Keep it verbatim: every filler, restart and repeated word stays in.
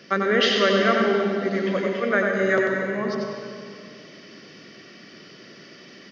Abantu benshi banyura mu mirimo ivunanye ya buri munsi